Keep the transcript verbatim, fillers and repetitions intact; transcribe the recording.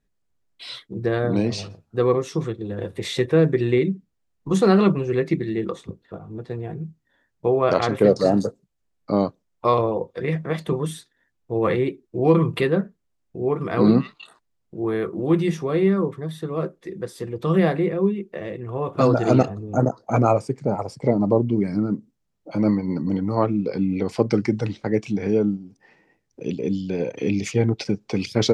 ده ماشي. ده برشه في ال- في الشتاء بالليل. بص انا اغلب نزولاتي بالليل اصلا فعامة يعني. هو عشان عارف كده انت. هتلاقي عندك. اه. اه ريح- ريحته بص. هو ايه ورم كده. ورم قوي. امم. وودي شوية وفي نفس الوقت بس اللي طاغي عليه قوي آه، ان هو انا باودري انا يعني. انا انا على فكره على فكره انا برضو يعني انا انا من من النوع اللي بفضل جدا الحاجات اللي هي ال- ال- ال- اللي فيها نوتة الخشب